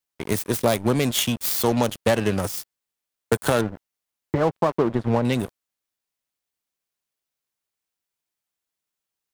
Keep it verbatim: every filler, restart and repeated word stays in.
It's it's like women cheat so much better than us because they'll fuck with just one nigga.